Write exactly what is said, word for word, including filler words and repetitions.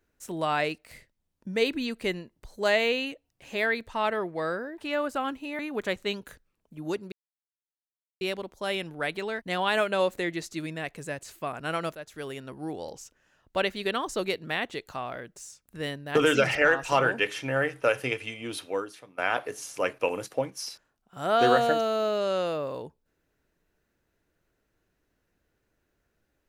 like maybe you can play Harry Potter words is on here, which I think you wouldn't be able to play in regular. Now, I don't know if they're just doing that because that's fun. I don't know if that's really in the rules. But if you can also get magic cards, then that's So there's a Harry possible. Potter dictionary that I think if you use words from that, it's like bonus points. Oh.